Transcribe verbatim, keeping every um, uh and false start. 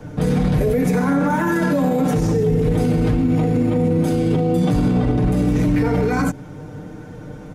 Every time I go to sleep,